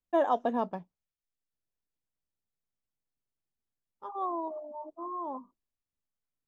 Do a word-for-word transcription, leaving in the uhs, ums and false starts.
เดินออกไปทำไมอ๋อ